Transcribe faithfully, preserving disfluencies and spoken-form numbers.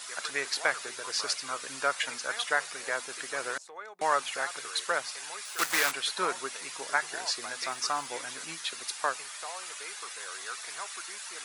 To be expected that a system of inductions abstractly gathered together, more abstractly expressed, would be understood with equal accuracy in its ensemble and in each of its parts.